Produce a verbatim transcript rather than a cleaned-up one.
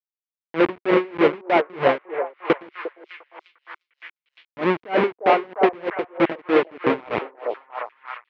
मेरी यही बात है, उनचालीस साल से